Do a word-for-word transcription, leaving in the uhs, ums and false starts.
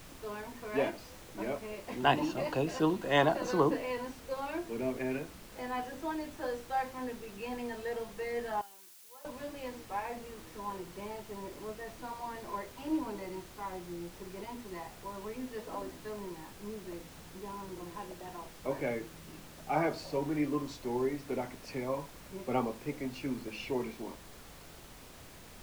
Storm, correct? Yes. Yep. Okay. Nice. Okay. Salute to Anna. Salute. Salute to Anna Storm. What up, Anna? And I just wanted to start from the beginning a little bit. Um, what really inspired you to want to dance? And was there someone or anyone that inspired you to get into that? Or were you just always feeling that music young? Or how did that all start? Okay. I have so many little stories that I could tell, but I'm going to pick and choose the shortest one.